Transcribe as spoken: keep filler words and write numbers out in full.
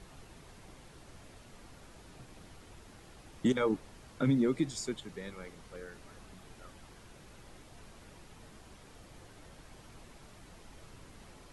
Yeah, I mean, Jokic is such a bandwagon player, in my opinion, though.